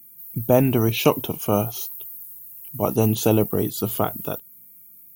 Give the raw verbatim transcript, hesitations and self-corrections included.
Bender is shocked at first, but then celebrates the fact that